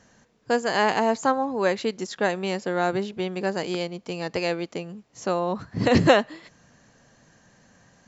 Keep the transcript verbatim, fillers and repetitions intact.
cause I I have someone who actually described me as a rubbish bin because I eat anything I take everything so